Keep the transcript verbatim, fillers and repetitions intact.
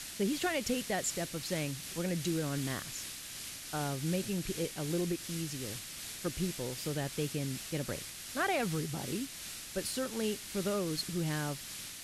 So he's trying to take that step of saying, we're going to do it en masse, of making it a little bit easier for people so that they can get a break. Not everybody, but certainly for those who have